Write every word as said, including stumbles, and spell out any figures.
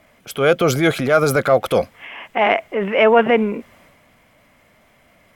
Στο έτος δύο χιλιάδες δεκαοκτώ. Ε, εγώ δεν...